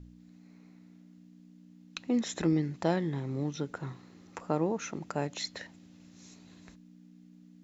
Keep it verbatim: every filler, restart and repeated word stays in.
инструментальная музыка в хорошем качестве